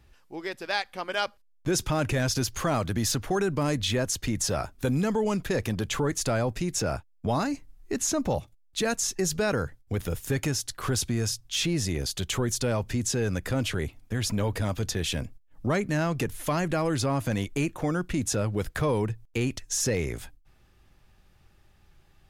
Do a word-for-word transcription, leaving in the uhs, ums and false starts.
We'll get to that coming up. This podcast is proud to be supported by Jets Pizza, the number one pick in Detroit-style pizza. Why? It's simple. Jets is better. With the thickest, crispiest, cheesiest Detroit-style pizza in the country, there's no competition. Right now, get five dollars off any eight-corner pizza with code eight save.